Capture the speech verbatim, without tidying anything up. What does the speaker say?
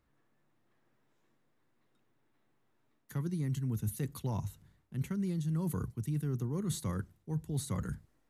Cover the engine with a thick cloth and turn the engine over with either the rotostart or pull starter.